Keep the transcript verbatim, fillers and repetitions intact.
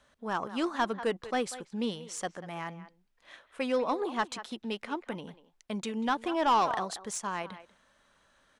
"Well, you'll have a good place with me," said the man, "for you'll only have to keep me company, and do nothing at all else beside."